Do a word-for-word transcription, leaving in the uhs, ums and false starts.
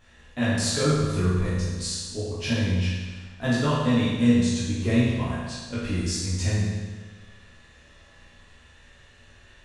and scope of the repentance or change, and not any end to be gained by it, appears intended.